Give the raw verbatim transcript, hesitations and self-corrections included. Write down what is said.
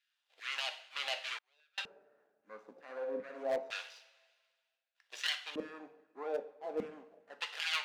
may not, may not be aware of it. Most will tell everybody else this. This afternoon, we're having